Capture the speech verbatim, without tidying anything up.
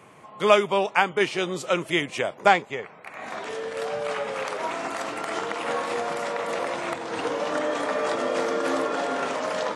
global ambitions and future. Thank you.